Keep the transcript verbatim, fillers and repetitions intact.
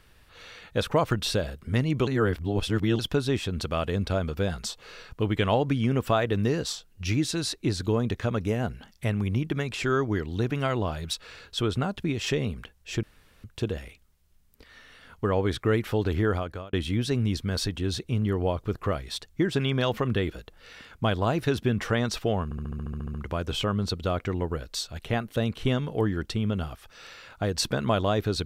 As Crawford said, many believe Bloser reveals positions about end-time events, but we can all be unified in this. Jesus is going to come again, and we need to make sure we're living our lives so as not to be ashamed should today. We're always grateful to hear how God is using these messages in your walk with Christ. Here's an email from David. My life has been transformed by the sermons of Doctor Loritz. I can't thank him or your team enough. I had spent my life as a